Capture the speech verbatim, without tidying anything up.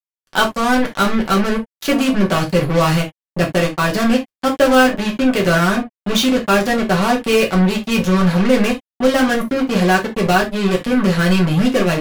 अफगान अमन अमल शदीद मुतासिर हुआ है। दफ्तर खारजा में हफ्तावार ब्रीफिंग के दौरान मुशीर खारजा ने कहा कि अमरीकी ड्रोन हमले में मुल्ला मंसूर की हलाकत के बाद ये यकीन दहानी नहीं करवाई